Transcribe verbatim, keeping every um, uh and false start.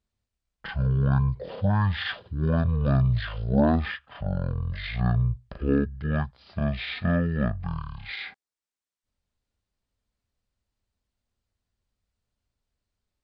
to increase women's restrooms in public facilities.